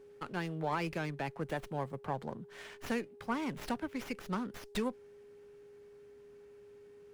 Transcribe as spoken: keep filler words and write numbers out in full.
not knowing why you're going backwards, that's more of a problem. So plan. Stop every six months. Do a